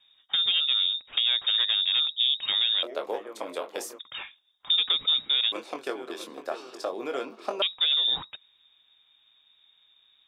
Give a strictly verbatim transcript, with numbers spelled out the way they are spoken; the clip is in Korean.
다고 정정했습니다. 함께하고 계십니다. 자, 오늘은 한남